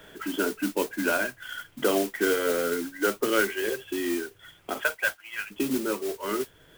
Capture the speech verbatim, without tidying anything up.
de plus en plus populaire. Donc, euh, le projet, c'est... En fait, la priorité numéro un,